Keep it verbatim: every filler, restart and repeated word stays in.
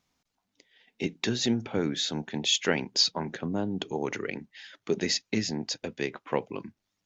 It does impose some constraints on command ordering, but this isn't a big problem.